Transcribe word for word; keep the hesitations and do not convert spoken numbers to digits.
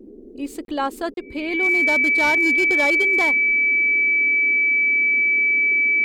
इस क्लासा च फेल होने दा बिचार मिगी डराई दिंदा ऐ।